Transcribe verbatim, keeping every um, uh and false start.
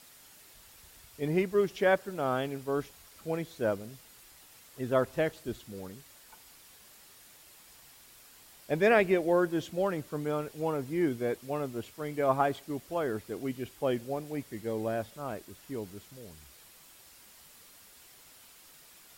In Hebrews chapter nine, in verse twenty-seven, is our text this morning. And then I get word this morning from one of you that one of the Springdale High School players that we just played one week ago last night was killed this morning.